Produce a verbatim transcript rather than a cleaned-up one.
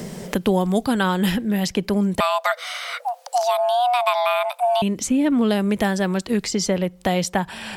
tuo mukanaan myöskin tunteita ja niin edelleen, niin siihen mulla ei ole mitään semmoista yksiselitteistä